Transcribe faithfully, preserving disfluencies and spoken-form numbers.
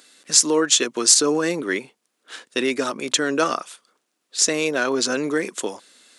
His lordship was so angry that he got me turned off, saying I was ungrateful.